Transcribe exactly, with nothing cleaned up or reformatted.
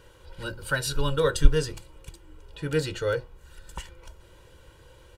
Francisco Lindor, too busy. Too busy, Troy.